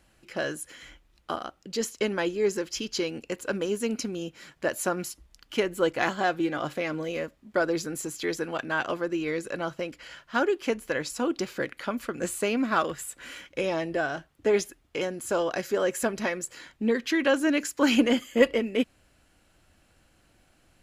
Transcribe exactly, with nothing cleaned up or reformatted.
because uh, just in my years of teaching, it's amazing to me that some kids, like I'll have, you know, a family of brothers and sisters and whatnot over the years. And I'll think, how do kids that are so different come from the same house? And uh, there's, and so I feel like sometimes nurture doesn't explain it and